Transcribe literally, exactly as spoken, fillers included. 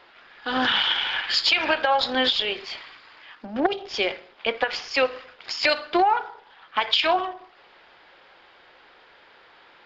С чем вы должны жить? Будьте — это все, все то, о чем